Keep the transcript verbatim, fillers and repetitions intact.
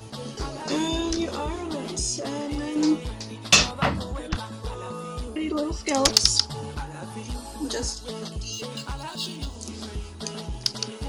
And your armlets, and then pretty little scallops. Just